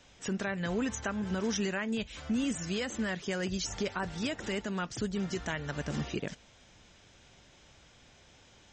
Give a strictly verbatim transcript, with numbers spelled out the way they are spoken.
Центральная улица, там обнаружили ранее неизвестные археологические объекты. Это мы обсудим детально в этом эфире.